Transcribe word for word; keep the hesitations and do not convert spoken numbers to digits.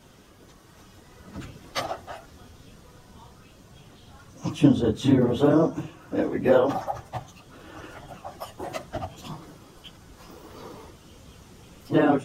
As soon as that zeroes out, there we go. Now